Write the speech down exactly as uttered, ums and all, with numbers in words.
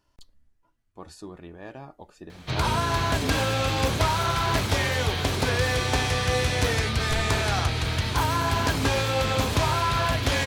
Por su ribera occidental.